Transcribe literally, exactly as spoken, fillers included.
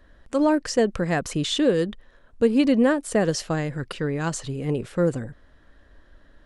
The lark said perhaps he should, but he did not satisfy her curiosity any further.